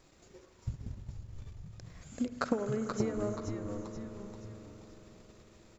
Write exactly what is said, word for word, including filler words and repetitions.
приколы сделал